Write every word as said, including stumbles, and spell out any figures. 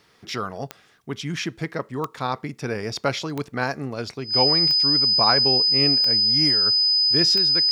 journal, which you should pick up your copy today, especially with Matt and Leslie going through the Bible in a year. This is the